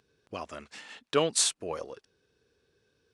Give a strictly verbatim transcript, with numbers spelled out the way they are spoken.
Well then, don't spoil it.